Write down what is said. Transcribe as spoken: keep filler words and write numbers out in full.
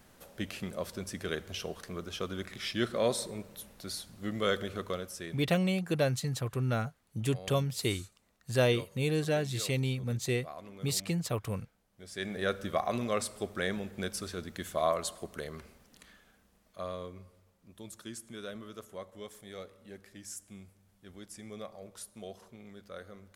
picken auf den Zigarettenschachteln, weil das schaut ja wirklich schier aus und das will man eigentlich auch gar nicht sehen. बिथांनि गोदानसिन सावथुना युद्धम सेई जाय नैरोजा जिसे नि मोनसे मिस्किन सावथुन. Wir sehen eher die Warnung als Problem und nicht so sehr die Gefahr als Problem. Und uns Christen wird immer wieder vorgeworfen, ja, ihr Christen, ihr wollt immer nur Angst machen mit eurem